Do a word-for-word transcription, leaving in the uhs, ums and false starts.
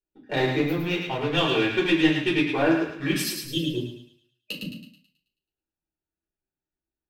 Elle a été nommée en l'honneur de la comédienne québécoise Luce Guilbeault.